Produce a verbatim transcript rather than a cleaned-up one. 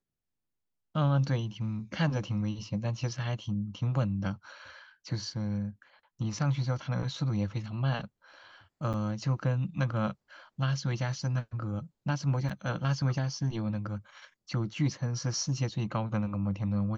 嗯，对，挺看着挺危险，但其实还挺挺稳的。就是你上去之后，它那个速度也非常慢，呃，就跟那个拉斯维加斯那个拉斯摩加呃拉斯维加斯有那个就据称是世界最高的那个摩天轮，我